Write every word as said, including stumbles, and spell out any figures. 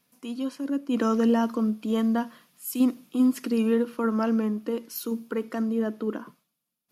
Castillo se retiró de la contienda sin inscribir formalmente su precandidatura.